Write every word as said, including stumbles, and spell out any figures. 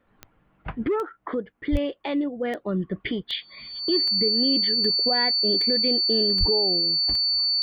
Brook could play anywhere on the pitch if the need required, including in goal.